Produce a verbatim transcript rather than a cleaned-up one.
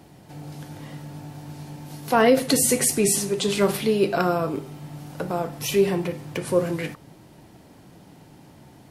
Five to six pieces, which is roughly um, about three hundred to four hundred